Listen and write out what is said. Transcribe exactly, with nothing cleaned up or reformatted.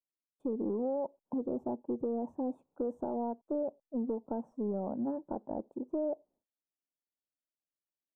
シェルを筆先で優しく触って動かすような形で